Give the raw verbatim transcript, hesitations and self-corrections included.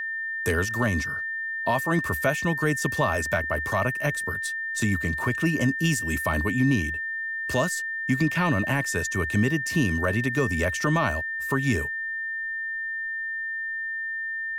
There's Grainger, offering professional-grade supplies backed by product experts so you can quickly and easily find what you need. Plus, you can count on access to a committed team ready to go the extra mile for you.